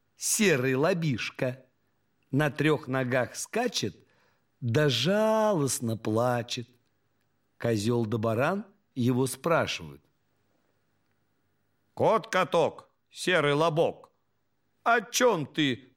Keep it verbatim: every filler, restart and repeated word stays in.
серый лобишка. На трех ногах скачет, да жалостно плачет. Козел да баран его спрашивают: «Кот-каток, серый лобок, о чем ты